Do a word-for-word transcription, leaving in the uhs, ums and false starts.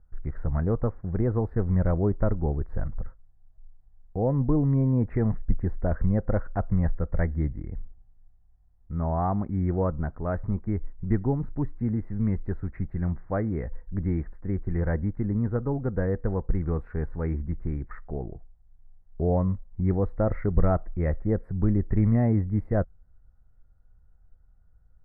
самолетов врезался в мировой торговый центр. Он был менее чем в пятистах метрах от места трагедии. Ноам и его одноклассники бегом спустились вместе с учителем в фойе, где их встретили родители, незадолго до этого привезшие своих детей в школу. Он, его старший брат и отец были тремя из десятка